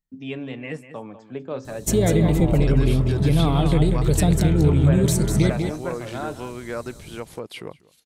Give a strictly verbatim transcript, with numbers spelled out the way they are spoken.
DNA S me explico, o sea, sí identifier பண்ணிர முடியும். ஏன்னா already Prashanth ஒரு universe create regarder plusieurs fois, tu vois.